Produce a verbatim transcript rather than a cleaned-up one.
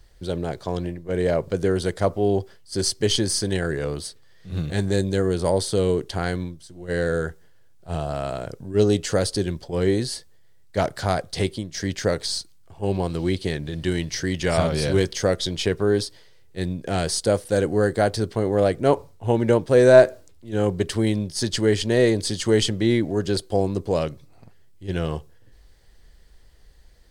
I'm not calling anybody out, but there was a couple suspicious scenarios. Mm-hmm. And then there was also times where uh, really trusted employees got caught taking tree trucks home on the weekend and doing tree jobs oh, yeah. with trucks and chippers and uh, stuff that it, where it got to the point where like, nope, homie, don't play that. You know, between situation A and situation B, we're just pulling the plug, you know.